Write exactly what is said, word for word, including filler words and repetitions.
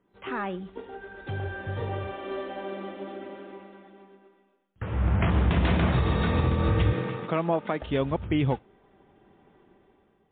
ไทยครม.ไฟเขียวงบปีหก